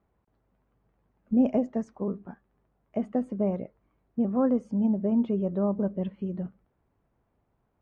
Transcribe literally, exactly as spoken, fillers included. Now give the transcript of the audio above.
Mi estas kulpa; estas vere, mi volis min venĝi je duobla perfido.